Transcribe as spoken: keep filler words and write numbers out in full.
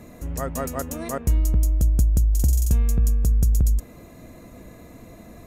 Work, work, work, work.